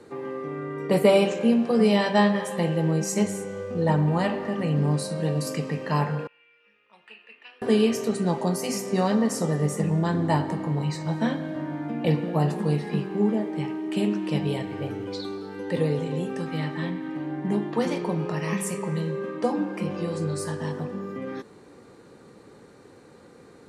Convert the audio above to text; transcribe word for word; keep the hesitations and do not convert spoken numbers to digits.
Desde el tiempo de Adán hasta el de Moisés, la muerte reinó sobre los que pecaron, aunque el pecado de estos no consistió en desobedecer un mandato como hizo Adán, el cual fue figura de aquel que había de venir. Pero el delito de Adán no puede compararse con el don que Dios nos ha dado.